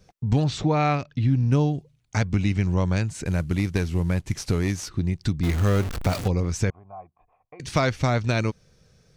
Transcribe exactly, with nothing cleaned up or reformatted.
Bonsoir, you know I believe in romance, and I believe there's romantic stories who need to be heard by all of us every night. eight five five nine oh